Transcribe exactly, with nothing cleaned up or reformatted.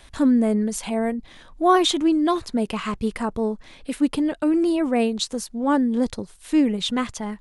Come then, Miss Heron, why should we not make a happy couple, if we can only arrange this one little foolish matter?"